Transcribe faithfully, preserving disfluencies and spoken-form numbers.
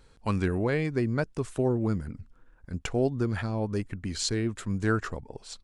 On their way, they met the four women and told them how they could be saved from their troubles.